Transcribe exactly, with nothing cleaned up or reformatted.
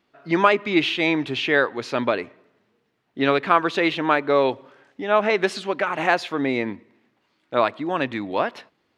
you might be ashamed to share it with somebody. You know, the conversation might go, you know, hey, this is what God has for me. And they're like, you want to do what?